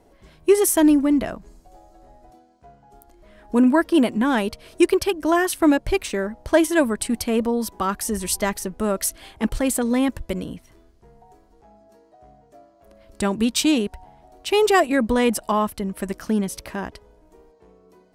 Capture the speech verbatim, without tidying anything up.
Use a sunny window. When working at night, you can take glass from a picture, place it over two tables, boxes, or stacks of books, and place a lamp beneath. Don't be cheap. Change out your blades often for the cleanest cut.